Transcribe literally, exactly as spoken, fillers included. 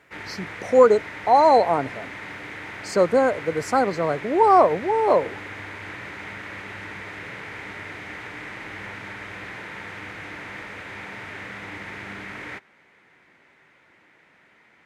She poured it all on him. So the disciples are like, whoa, whoa.